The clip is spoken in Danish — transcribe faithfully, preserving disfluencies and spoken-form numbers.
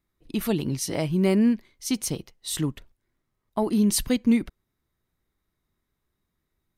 i forlængelse af hinanden, citat slut. Og i en spritny